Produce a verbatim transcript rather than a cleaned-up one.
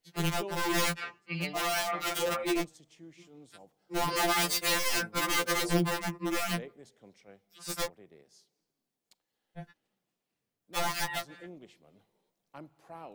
institutions of make this country what it is. Now, as an Englishman, I'm proud